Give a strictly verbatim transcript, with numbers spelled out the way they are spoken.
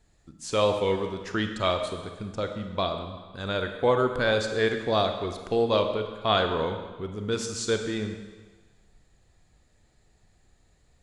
itself over the treetops of the Kentucky bottom, and at a quarter past eight o'clock was pulled up at Cairo with the Mississippi and